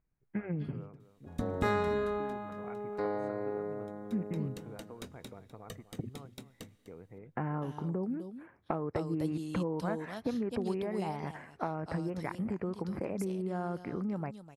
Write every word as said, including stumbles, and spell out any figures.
Ừm. Thường khi mà nấu ăn thịt xong sáng bữa nhưng mà Ừm, ừm. thường là tôi cũng phải toàn cho nó ăn thịt chín thôi, kiểu như thế. Ờ, cũng đúng. Ừ, tại vì thường á, giống như tui á là, ờ, thời gian rảnh thì tui cũng sẽ đi, ơ, kiểu như mà